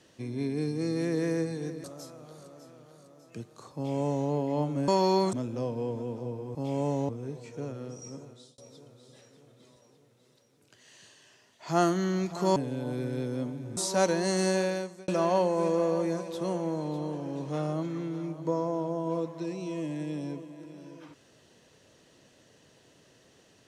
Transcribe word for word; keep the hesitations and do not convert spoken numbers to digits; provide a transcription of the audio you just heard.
به کام ملائکه هم کن سر ولایت و هم باده